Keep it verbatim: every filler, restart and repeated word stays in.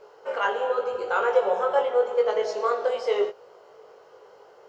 কালী নদীকে, তা না যে মহাকালী নদীকে তাদের সীমান্ত হিসেবে